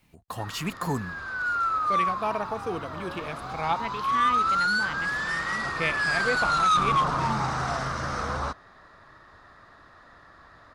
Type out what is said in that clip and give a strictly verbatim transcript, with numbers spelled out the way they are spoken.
ของชีวิตคุณสวัสดีครับต้อนรับเข้าสู่ ดับเบิลยู ที เอฟ ครับสวัสดีค่ะอยู่กับน้ำหวานนะคะโอเคหายไปสองอาทิตย์